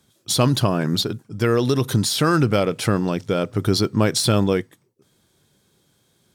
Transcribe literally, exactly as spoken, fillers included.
sometimes they're a little concerned about a term like that because it might sound like